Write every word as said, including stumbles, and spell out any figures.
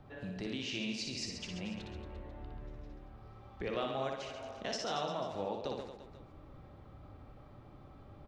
inteligência e sentimento. Pela morte, esta alma volta ao